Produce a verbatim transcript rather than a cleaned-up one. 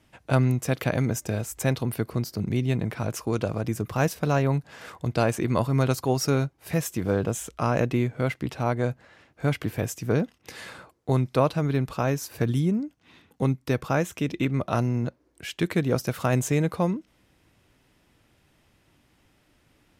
Ähm, Z K M ist das Zentrum für Kunst und Medien in Karlsruhe. Da war diese Preisverleihung und da ist eben auch immer das große Festival, das A R D Hörspieltage Hörspielfestival. Und dort haben wir den Preis verliehen und der Preis geht eben an Stücke, die aus der freien Szene kommen.